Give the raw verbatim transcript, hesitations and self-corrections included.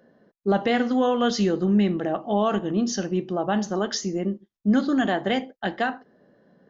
La pèrdua o lesió d'un membre o òrgan inservible abans de l'accident no donarà dret a cap